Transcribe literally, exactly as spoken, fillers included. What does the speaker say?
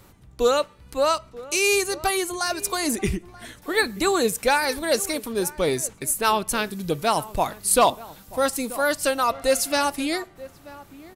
Boop, boop. Easy peasy lemon squeezy. We're gonna do this, guys. We're gonna escape from this place. It's now time to do the valve part. So, first thing first, turn off this valve here.